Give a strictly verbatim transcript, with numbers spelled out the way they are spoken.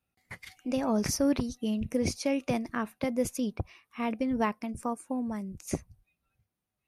They also regained Christleton after the seat had been vacant for four months.